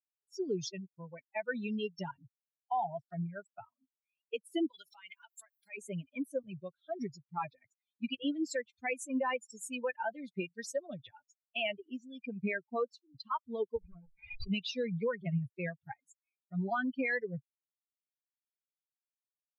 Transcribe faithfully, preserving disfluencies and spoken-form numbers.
solution for whatever you need done, all from your phone. It's simple to find upfront pricing and instantly book hundreds of projects. You can even search pricing guides to see what others paid for similar jobs and easily compare quotes from top local pros to make sure you're getting a fair price. From lawn care to